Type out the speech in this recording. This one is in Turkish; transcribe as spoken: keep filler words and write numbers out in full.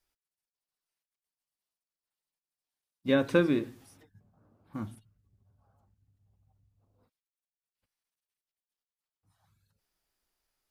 Ya tabii. Hı.